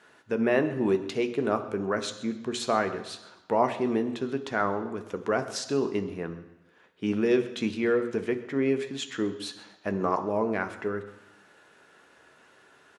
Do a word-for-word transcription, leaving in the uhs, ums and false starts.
The men who had taken up and rescued Brasidas brought him into the town with the breath still in him. He lived to hear of the victory of his troops, and not long after